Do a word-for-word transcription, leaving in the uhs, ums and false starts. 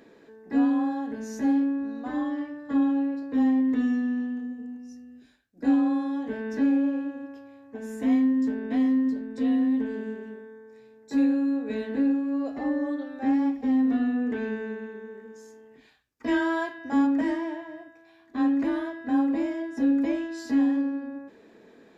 Gonna set my heart at ease. Gonna take a sentimental journey to renew old memories. Got my bag, I've got my reservation.